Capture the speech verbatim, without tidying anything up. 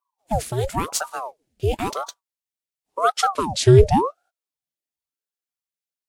You'll find rocks above. He added. Rocks above chimed in.